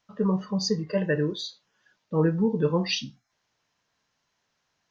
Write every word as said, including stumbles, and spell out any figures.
Département français du Calvados, dans le bourg de Ranchy.